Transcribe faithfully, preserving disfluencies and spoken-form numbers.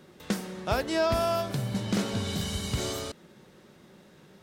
안녕.